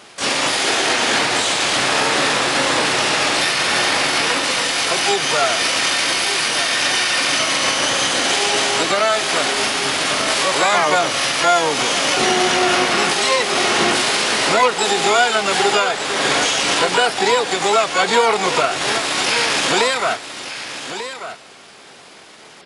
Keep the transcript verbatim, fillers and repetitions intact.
Opa! Загорается лампа паузы. Здесь можно визуально наблюдать, когда стрелка была повернута влево, влево.